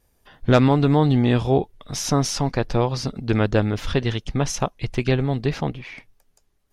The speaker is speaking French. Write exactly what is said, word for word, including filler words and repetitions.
L'amendement numéro cinq cent quatorze de Madame Frédérique Massat est également défendu.